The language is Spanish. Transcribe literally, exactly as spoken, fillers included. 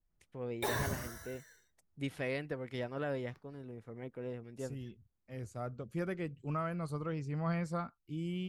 tipo, veías a la gente diferente porque ya no la veías con el uniforme del colegio, ¿me entiendes? Sí, exacto. Fíjate que una vez nosotros hicimos esa